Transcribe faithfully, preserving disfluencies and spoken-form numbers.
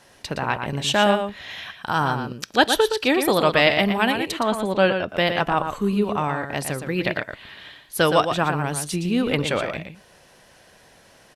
to that in the show. Um, let's, let's switch gears a little bit, and why don't you tell us a little bit about who you are as a reader? So, so what genres do you enjoy?